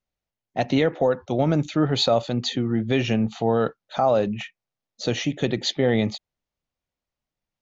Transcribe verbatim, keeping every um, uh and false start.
At the airport, the woman threw herself into revision for college so she could experience